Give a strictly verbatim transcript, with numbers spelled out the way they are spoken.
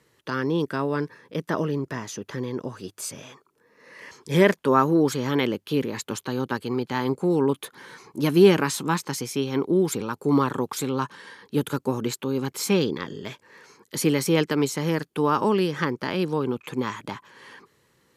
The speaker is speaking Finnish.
odottaa niin kauan, että olin päässyt hänen ohitseen. Herttua huusi hänelle kirjastosta jotakin, mitä en kuullut, ja vieras vastasi siihen uusilla kumarruksilla, jotka kohdistuivat seinälle, sillä sieltä, missä Herttua oli, häntä ei voinut nähdä.